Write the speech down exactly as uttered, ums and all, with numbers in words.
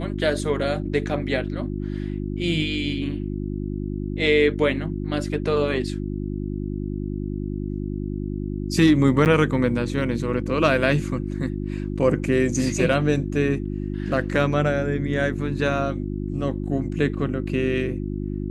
ya es hora de cambiarlo. Y eh, bueno, más que todo eso. Sí, muy buenas recomendaciones, sobre todo la del iPhone, porque Sí, sinceramente la cámara de mi iPhone ya no cumple con lo que